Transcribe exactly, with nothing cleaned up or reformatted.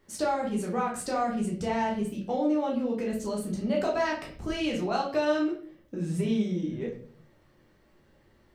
star, he's a rock star, he's a dad, he's the only one who will get us to listen to Nickelback. Please welcome Z.